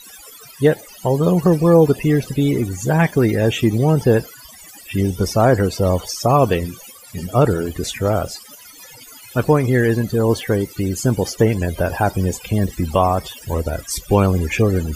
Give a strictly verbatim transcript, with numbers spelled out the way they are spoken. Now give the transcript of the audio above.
Yet, although her world appears to be exactly as she'd want it, she is beside herself, sobbing in utter distress. My point here isn't to illustrate the simple statement that happiness can't be bought, or that spoiling your children is